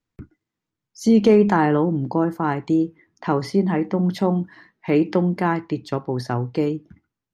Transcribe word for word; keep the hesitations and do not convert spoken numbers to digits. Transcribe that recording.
司機大佬唔該快啲，頭先喺東涌喜東街跌左部手機